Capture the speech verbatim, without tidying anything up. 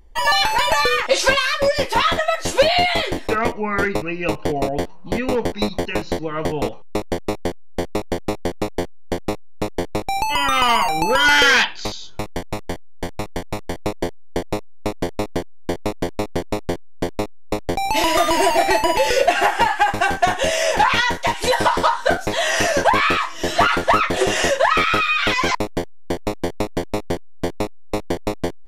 Ich will Unreal Tournament spielen! Don't worry, Leopold. You will beat this level. Oh, rats!